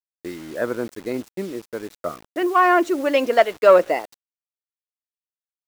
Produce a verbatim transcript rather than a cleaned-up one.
The evidence against him is very strong. Then why aren't you willing to let it go at that?